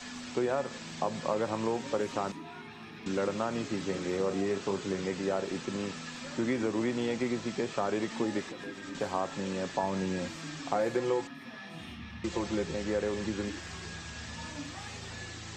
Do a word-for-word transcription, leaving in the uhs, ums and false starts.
तो यार अब अगर हम लोग परेशान लड़ना नहीं सीखेंगे और ये सोच लेंगे कि यार इतनी, क्योंकि ज़रूरी नहीं है कि किसी के शारीरिक कोई दिक्कत है, किसी के हाथ नहीं है, पाँव नहीं है। आए दिन लोग सोच लेते हैं कि अरे उनकी ज़िंदगी